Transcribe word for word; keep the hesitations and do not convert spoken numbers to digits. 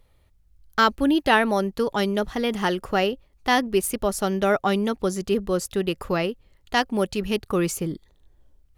আপুনি তাৰ মনটো অন্যফালে ঢাল খুৱাই তাক বেছি পছন্দৰ অন্য পজিটিভ বস্তু দেখুৱাই তাক মটিভেট কৰিছিল।